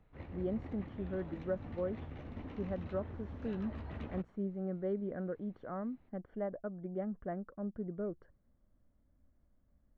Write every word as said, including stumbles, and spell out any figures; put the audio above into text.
The instant she heard the gruff voice, she had dropped her spoon, and seizing a baby under each arm, had fled up the gangplank onto the boat.